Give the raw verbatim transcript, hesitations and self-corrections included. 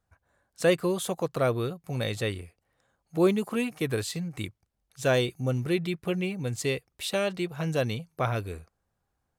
जायखौ सक'त्राबो बुंनाय जायो, बयनिख्रुइ गेदेरसिन दिप, जाय मोनब्रै दिपफोरनि मोनसे फिसा दिप हान्जानि बाहागो।